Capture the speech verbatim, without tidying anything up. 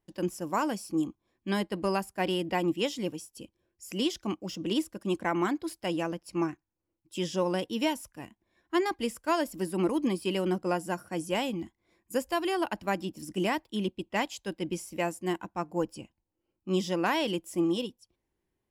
танцевала с ним, но это была скорее дань вежливости. Слишком уж близко к некроманту стояла тьма. Тяжелая и вязкая. Она плескалась в изумрудно-зеленых глазах хозяина, заставляла отводить взгляд или питать что-то бессвязное о погоде. Не желая лицемерить,